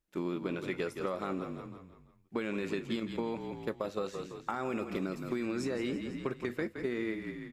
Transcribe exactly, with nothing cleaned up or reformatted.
Tú, bueno, seguías trabajando, ¿no? Bueno, en ese tiempo, ¿qué pasó así? Ah, bueno, que nos fuimos de ahí, ¿por qué fue? Que